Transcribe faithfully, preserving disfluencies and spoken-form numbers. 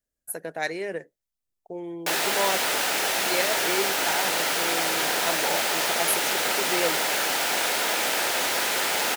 essa cantareira com o moto, e é, ele estava com a moto, um capacete no cotovelo.